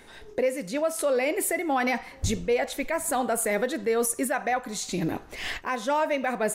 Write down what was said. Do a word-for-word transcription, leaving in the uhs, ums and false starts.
presidiu a solene cerimônia de beatificação da serva de Deus Isabel Cristina. A jovem Barbacena